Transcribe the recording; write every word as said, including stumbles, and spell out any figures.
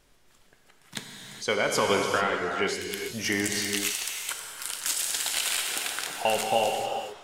So that's all that's fried is just juice. All pulp.